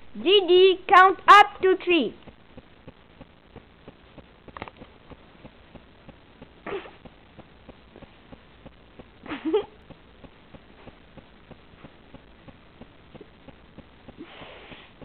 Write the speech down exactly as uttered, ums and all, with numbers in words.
D D, count up to three.